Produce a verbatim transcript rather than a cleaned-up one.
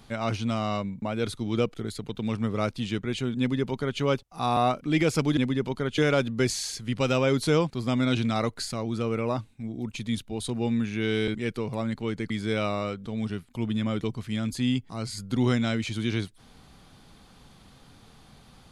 až na maďarskú Buda, ktoré sa potom môžeme vrátiť, že prečo nebude pokračovať. A liga sa bude nebude pokračovať bez vypadávajúceho. To znamená, že na rok sa uzavrela určitým spôsobom, že je to hlavne kvôli tej kríze a tomu, že kluby nemajú toľko financií. A z druhej najvyššej súťaže